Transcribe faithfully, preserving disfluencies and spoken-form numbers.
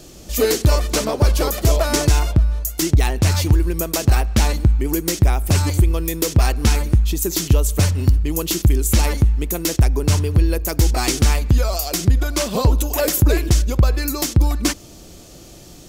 Straight up, them a watch up your back. The girl that she will remember that time. Me will make her fly, the finger in the bad mind. She says she just frightened me when she feels slight. Me can let her go now, me will let her go by night. Yeah, me don't know how to explain. Your body look good.